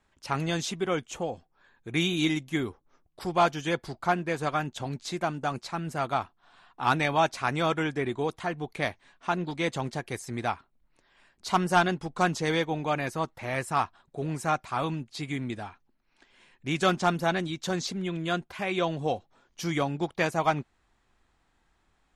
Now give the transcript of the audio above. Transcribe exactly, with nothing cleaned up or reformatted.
작년 십일월 초 리 일규 쿠바 주재 북한 대사관 정치 담당 참사가 아내와 자녀를 데리고 탈북해 한국에 정착했습니다. 참사는 북한 재외공관에서 대사, 공사 다음 직위입니다. 리 전 참사는 이천십육 년 태영호 주 영국 대사관